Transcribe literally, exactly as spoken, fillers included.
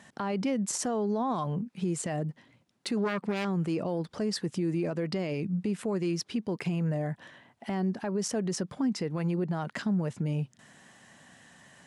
I did so long, he said, to walk round the old place with you the other day, before these people came there, and I was so disappointed when you would not come with me.